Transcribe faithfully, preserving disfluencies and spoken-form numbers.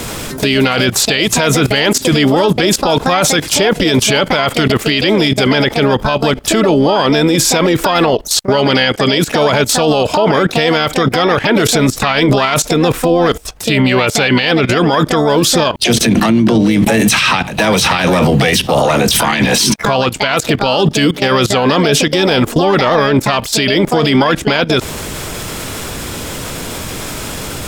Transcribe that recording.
The United States has advanced to the World Baseball Classic Championship after defeating the Dominican Republic two to one in the semifinals. Roman Anthony's go-ahead solo homer came after Gunnar Henderson's tying blast in the fourth. Team U S A manager Mark DeRosa. Just an unbelievable, it's high, that was high-level baseball at its finest. College basketball, Duke, Arizona, Michigan, and Florida earned top seeding for the March Madness.